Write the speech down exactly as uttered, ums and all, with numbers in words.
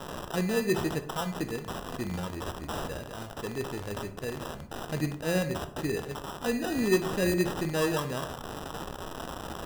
I know this is a confidence, Your Majesty said after little hesitation, and in earnest tears. I know you have told us to no one else.